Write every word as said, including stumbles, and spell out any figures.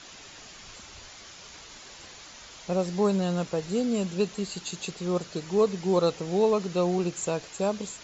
разбойное нападение две тысячи четвертый год город вологда улица октябрьская